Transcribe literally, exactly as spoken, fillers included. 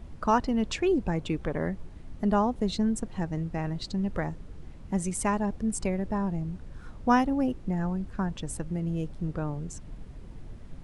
caught in a tree by Jupiter, and all visions of heaven vanished in a breath, as he sat up and stared about him, wide awake now and conscious of many aching bones.